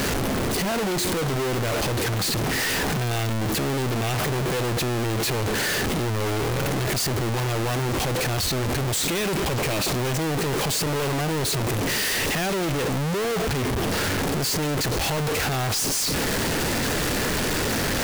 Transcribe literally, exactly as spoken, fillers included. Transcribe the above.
How do we spread the word about podcasting? Um, do we need to market it better? Do we need to, you know, make a simple one oh one on podcasting? Are people scared of podcasting? Do they think it's going to cost them a lot of money or something? How do we get more people listening to podcasts